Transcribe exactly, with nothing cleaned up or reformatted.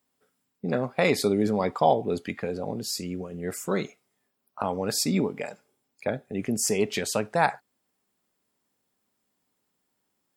you know, hey, so the reason why I called was because I want to see when you're free. I want to see you again. Okay? And you can say it just like that.